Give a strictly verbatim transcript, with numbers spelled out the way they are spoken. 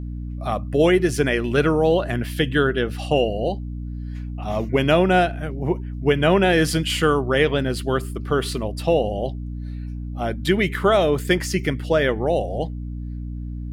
Uh, Boyd is in a literal and figurative hole. Uh, Winona w- Winona isn't sure Raylan is worth the personal toll. Uh, Dewey Crow thinks he can play a role.